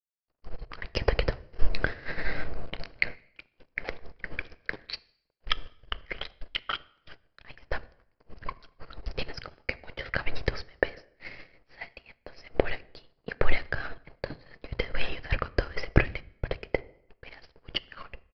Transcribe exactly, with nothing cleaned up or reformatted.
Gitu gitu. Ahí está. Tienes como que muchos cabellitos bebés saliéndose por aquí y por acá. Entonces yo te voy a ayudar con todo ese problema para que te veas mucho mejor.